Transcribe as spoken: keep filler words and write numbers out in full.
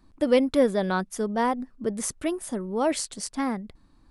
The winters are not so bad, but the springs are worse to stand.